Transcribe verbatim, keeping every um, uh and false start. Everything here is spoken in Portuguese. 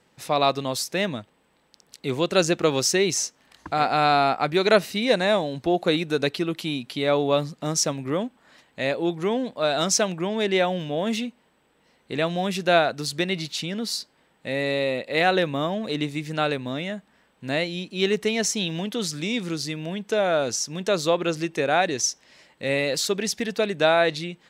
falar do nosso tema, eu vou trazer para vocês a, a, a biografia, né, um pouco aí da, daquilo que, que é o Anselm Grun. É, o Grun, Anselm Grun, ele é um monge, ele é um monge da, dos beneditinos, é, é alemão, ele vive na Alemanha, né, e, e ele tem assim muitos livros e muitas, muitas obras literárias é, sobre espiritualidade,